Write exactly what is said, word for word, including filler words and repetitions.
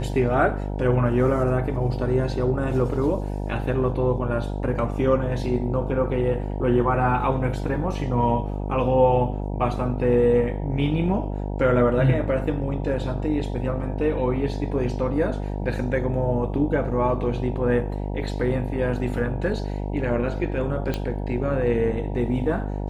investigar, pero bueno, yo la verdad que me gustaría, si alguna vez lo pruebo, hacerlo todo con las precauciones y no creo que lo llevara a un extremo, sino algo bastante mínimo, pero la verdad que me parece muy interesante y especialmente oír ese tipo de historias de gente como tú que ha probado todo ese tipo de experiencias diferentes y la verdad es que te da una perspectiva de, de vida